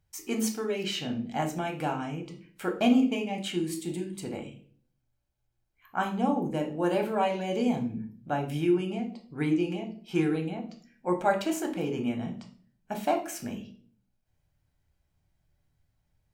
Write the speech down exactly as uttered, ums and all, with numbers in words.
inspiration as my guide for anything I choose to do today. I know that whatever I let in by viewing it, reading it, hearing it, or participating in it affects me.